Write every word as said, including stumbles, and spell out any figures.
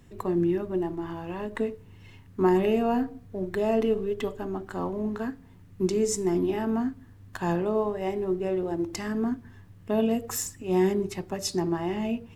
kwa mihogo na maharagwe. Malewa, ugali huitwa kama kaunga, ndizi na nyama, kaloo yaani ugali wa mtama, Rolex yaani chapati na mayai.